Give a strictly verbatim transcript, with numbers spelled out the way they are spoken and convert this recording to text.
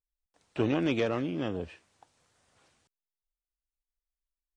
دنیا نگرانی نداشت.